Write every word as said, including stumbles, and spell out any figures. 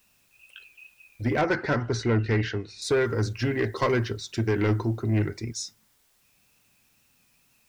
The other campus locations serve as junior colleges to their local communities.